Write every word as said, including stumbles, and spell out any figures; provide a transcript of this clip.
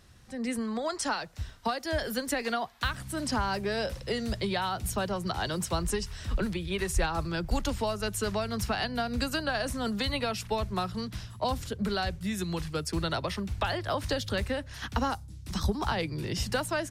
In diesem Montag. Heute sind es ja genau achtzehn Tage im Jahr zweitausendeinundzwanzig und wie jedes Jahr haben wir gute Vorsätze, wollen uns verändern, gesünder essen und weniger Sport machen. Oft bleibt diese Motivation dann aber schon bald auf der Strecke. Aber warum eigentlich? Das weiß